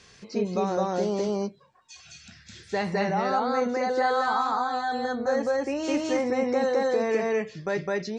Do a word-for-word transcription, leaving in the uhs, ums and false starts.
बातें सहरा में चला बस्ती से निकल कर बजी